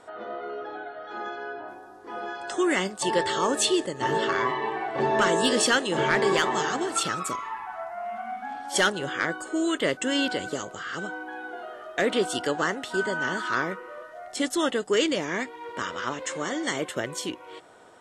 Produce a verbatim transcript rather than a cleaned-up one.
突然几个淘气的男孩把一个小女孩的洋娃娃抢走，小女孩哭着追着要娃娃，而这几个顽皮的男孩却做着鬼脸把娃娃传来传去，